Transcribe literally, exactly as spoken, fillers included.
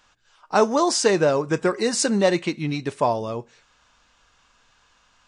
I will say, though, that there is some netiquette you need to follow.